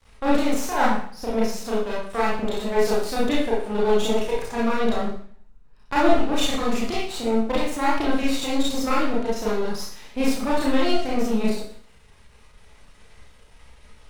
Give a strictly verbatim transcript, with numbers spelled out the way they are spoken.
Oh dear sir, said Missus Tulper, frightened at a result so different from the one she had fixed her mind on. I wouldn't wish to contradict you, but it's like enough he's changed his mind with this illness. He's forgotten many things he used